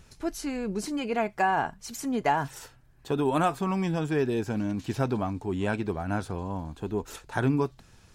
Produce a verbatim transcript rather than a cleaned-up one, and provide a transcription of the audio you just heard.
스포츠 무슨 얘기를 할까 싶습니다. 저도 워낙 손흥민 선수에 대해서는 기사도 많고 이야기도 많아서 저도 다른 것